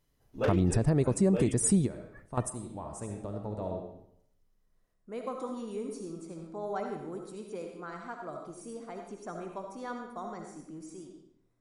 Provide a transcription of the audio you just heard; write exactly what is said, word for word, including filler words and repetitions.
下面請聽美國之音記者施揚發自華盛頓嘅報導。美國眾議院前情報委員會主席麥克羅傑斯喺接受美國之音訪問時表示，